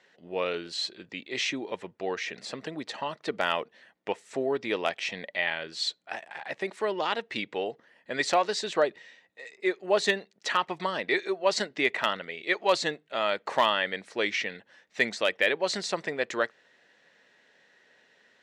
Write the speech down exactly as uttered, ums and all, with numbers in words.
was the issue of abortion, something we talked about before the election as, I, I think for a lot of people, and they saw this as right, it wasn't top of mind. It, it wasn't the economy. It wasn't uh, crime, inflation, things like that. It wasn't something that direct.